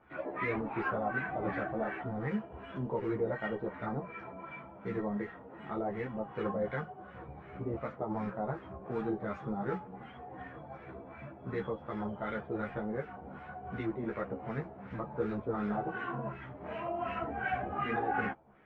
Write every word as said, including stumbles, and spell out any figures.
ఇవన్నీ తీసుకురావాలి. అలా చెప్పలేకపోతుంది, ఇంకొక వీడియోలో కథ చెప్తాను. ఇదిగోండి, అలాగే భక్తులు బయట దీపస్తంభం కాడ పూజలు చేస్తున్నారు. దీపస్తంభం కాడ సుదర్శన్ గారు డ్యూటీలు పట్టుకొని భక్తుల నుంచి అన్నారు. వినాయకుడు